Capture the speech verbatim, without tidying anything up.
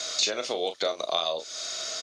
Jennifer walked down the aisle